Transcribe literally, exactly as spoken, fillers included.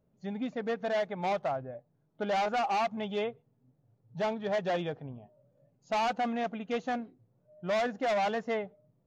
जिंदगी से बेहतर है कि मौत आ जाए। तो लिहाजा आपने ये जंग जो है जारी रखनी है। साथ हमने एप्लीकेशन लॉयर्स के हवाले से